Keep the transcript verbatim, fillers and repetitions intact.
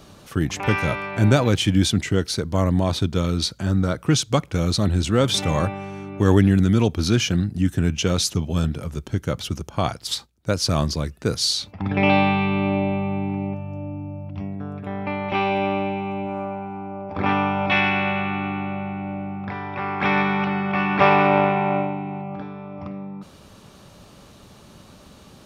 for each pickup. And that lets you do some tricks that Bonamassa does and that Chris Buck does on his RevStar, where when you're in the middle position, you can adjust the blend of the pickups with the pots. That sounds like this.